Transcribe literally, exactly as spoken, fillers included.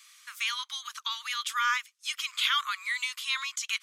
Available with all-wheel drive, you can count on your new Camry to get